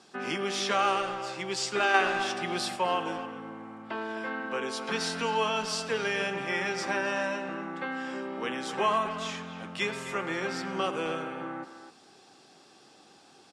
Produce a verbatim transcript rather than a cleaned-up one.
He was shot, he was slashed, he was fallen, but his pistol was still in his hand. When his watch, a gift from his mother,